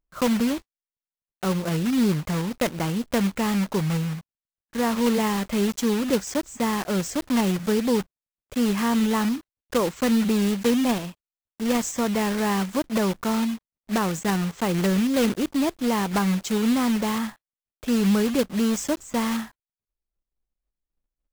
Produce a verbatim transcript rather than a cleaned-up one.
Không biết. Ông ấy nhìn thấu tận đáy tâm can của mình. Rahula thấy chú được xuất gia ở suốt ngày với Bụt, thì ham lắm, cậu phân bí với mẹ. Yasodhara vuốt đầu con, bảo rằng phải lớn lên ít nhất là bằng chú Nanda, thì mới được đi xuất gia.